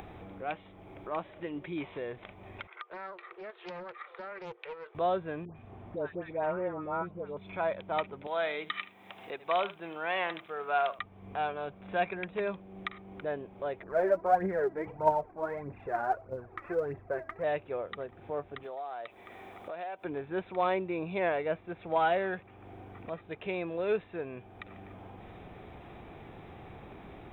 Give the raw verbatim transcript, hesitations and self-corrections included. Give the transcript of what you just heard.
Rust, rust in pieces. Well, yesterday when it started, it was buzzing. So I took it out here and the mom said, let's try it without the blade. It buzzed and ran for about, I don't know, a second or two. Then, like, right up on here, a big ball flame shot. It was truly spectacular. It was like the fourth of July. What happened is this winding here, I guess this wire must have came loose and